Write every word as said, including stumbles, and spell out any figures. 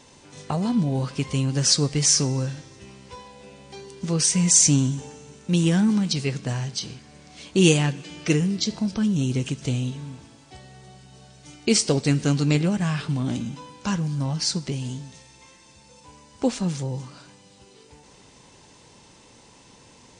ao amor que tenho da sua pessoa. Você, sim, me ama de verdade e é a grande companheira que tenho. Estou tentando melhorar, mãe, para o nosso bem. Por favor,